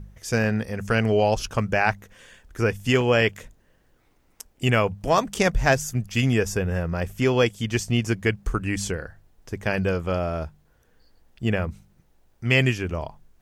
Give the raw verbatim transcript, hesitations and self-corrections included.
Jackson and Fran Walsh come back, because I feel like, you know, Blomkamp has some genius in him. I feel like he just needs a good producer to kind of, uh, you know, manage it all.